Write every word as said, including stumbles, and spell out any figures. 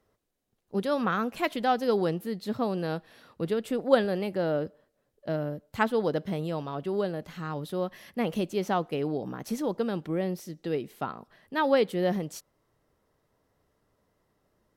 我就马上 catch 到这个文字之后呢，我就去问了那个呃，他说我的朋友嘛，我就问了他，我说那你可以介绍给我吗？其实我根本不认识对方，那我也觉得很